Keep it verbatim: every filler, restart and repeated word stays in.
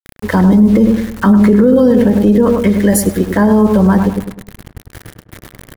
aunque luego del retiro el clasificado automático